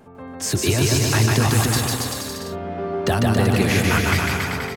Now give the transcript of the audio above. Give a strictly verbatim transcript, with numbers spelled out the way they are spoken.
Zuerst ein Duft, dann der Geschmack.